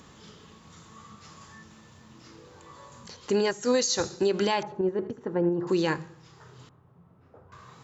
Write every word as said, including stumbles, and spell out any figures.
ты меня слышал не блядь не записывай нихуя